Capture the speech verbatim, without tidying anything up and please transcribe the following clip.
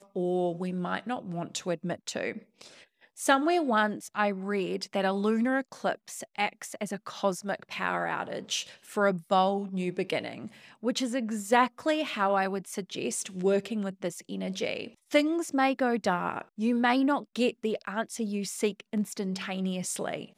or we might not want to admit to. Somewhere once I read that a lunar eclipse acts as a cosmic power outage for a bold new beginning, which is exactly how I would suggest working with this energy. Things may go dark. You may not get the answer you seek instantaneously,